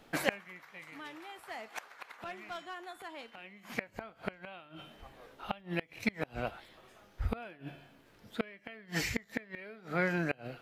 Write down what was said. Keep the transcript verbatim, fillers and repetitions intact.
मान्य साहेब, पण बघा ना साहेब, आणि त्याचा परिणाम हा नक्की झाला, पण तो एका विशिष्ट लेवलपर्यंत